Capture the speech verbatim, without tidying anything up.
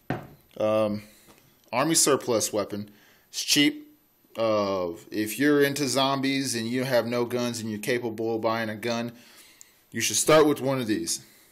Um, Army surplus weapon. It's cheap. Uh, if you're into zombies and you have no guns and you're capable of buying a gun, you should start with one of these.